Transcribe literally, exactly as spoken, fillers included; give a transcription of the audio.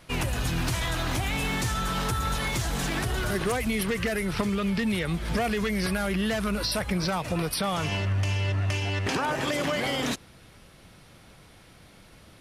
The great news we're getting from Londinium, Bradley Wiggins is now eleven seconds up on the time. Bradley Wiggins!